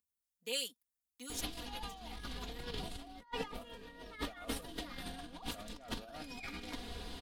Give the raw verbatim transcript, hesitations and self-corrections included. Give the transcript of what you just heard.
டேய் டியூஷன்